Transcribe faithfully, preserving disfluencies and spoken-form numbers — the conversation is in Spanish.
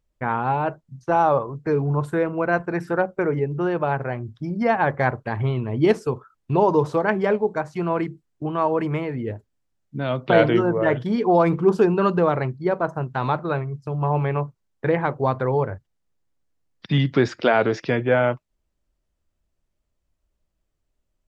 Cada, o sea, que uno se demora tres horas, pero yendo de Barranquilla a Cartagena. Y eso, no, dos horas y algo, casi una hora y, una hora y media. No, Sea, claro, yendo desde igual. aquí o incluso yéndonos de Barranquilla para Santa Marta también son más o menos tres a cuatro horas. Sí, pues claro, es que allá